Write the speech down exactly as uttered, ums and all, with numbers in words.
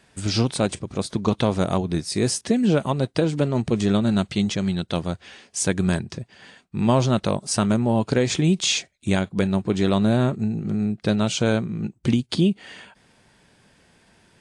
wrzucać po prostu gotowe audycje, z tym, że one też będą podzielone na pięciominutowe segmenty. Można to samemu określić, jak będą podzielone te nasze pliki,